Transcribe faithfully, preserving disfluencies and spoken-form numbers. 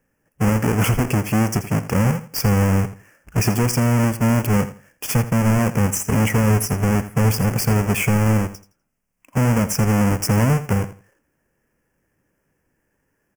and get really confused if you don't, so I suggest anyone who's new to it to check that out. That's the intro, it's the very first episode of the show. It's only about seven minutes long, but